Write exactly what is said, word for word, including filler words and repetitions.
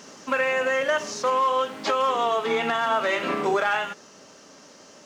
Hombre de las ocho bienaventuranzas.